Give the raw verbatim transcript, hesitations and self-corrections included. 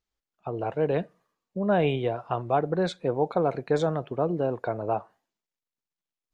Al darrere, una illa amb arbres evoca la riquesa natural del Canadà.